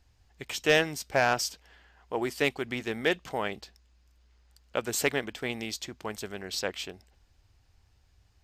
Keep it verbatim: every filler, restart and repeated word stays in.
extends past what we think would be the midpoint of the segment between these two points of intersection.